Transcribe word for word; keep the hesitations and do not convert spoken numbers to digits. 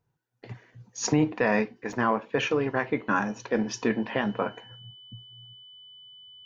Sneak Day is now officially recognized in the student handbook.